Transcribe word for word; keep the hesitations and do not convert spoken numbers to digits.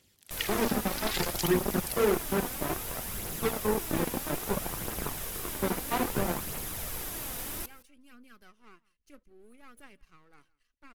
要去尿尿的话，就不要再跑了。爸